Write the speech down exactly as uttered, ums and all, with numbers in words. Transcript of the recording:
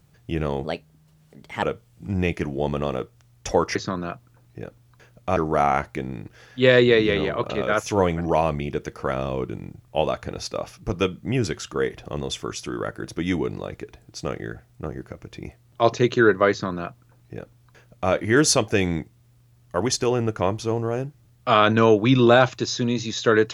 you know, like had a naked woman on a torch on that. Yeah. Iraq and yeah, yeah, yeah, know, yeah. Okay, uh, that's throwing right. raw meat at the crowd and all that kind of stuff. But the music's great on those first three records, but you wouldn't like it. It's not your not your cup of tea. I'll take your advice on that. Yeah. Uh, here's something. Are we still in the comp zone, Ryan? Uh, no, we left as soon as you started